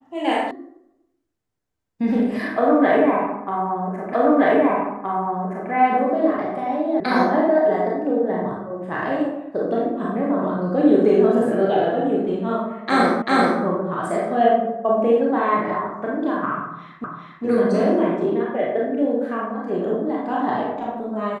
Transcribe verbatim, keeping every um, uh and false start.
hay là Ở lúc nãy là ờ, thật ở lúc nãy là ờ, thật ra đối với lại cái hầu ừ hết á, là tính chung là mọi người phải tự tính, hoặc nếu mà mọi người có nhiều tiền hơn, thật sự được gọi là có nhiều tiền hơn, thì ừ ừ thường thường họ sẽ thuê một công ty thứ ba để họ tính cho họ. Nhưng mà Được nếu rồi. mà chỉ nói về tính lương không á, thì đúng là có thể trong tương lai